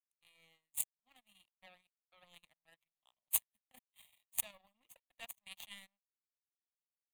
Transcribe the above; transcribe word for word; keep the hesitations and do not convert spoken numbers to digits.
is one of the very early emerging models. So when we set the destination,